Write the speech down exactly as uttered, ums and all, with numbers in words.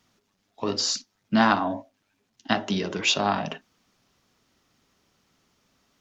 was now at the other side.